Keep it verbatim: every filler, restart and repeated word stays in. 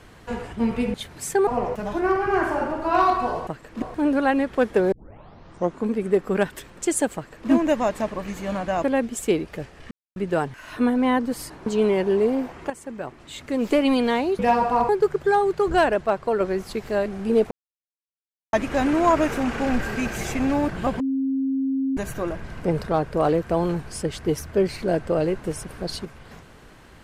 Să mă... Până mâna s-a duc apă. Fac. Mă duc la nepotul meu. Fac un pic de curat. Ce să fac? De unde v-ați aprovizionat de apă? Pe la biserică. Bidoane. Mama mi-a adus ginerele ca să beau. Și când termin aici, de apă, mă duc la autogară pe acolo, că zice că vine. Adică nu aveți un punct fix și nu vă destulă. Pentru la toaletă, un să-și te speli și la toaletă să faci și